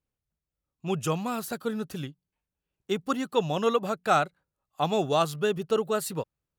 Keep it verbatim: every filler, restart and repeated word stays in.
ମୁଁ ଜମା ଆଶା କରିନଥିଲି ଏପରି ଏକ ମନଲୋଭା କାର୍ ଆମ ୱାଶ୍ ବେ' ଭିତରକୁ ଆସିବ!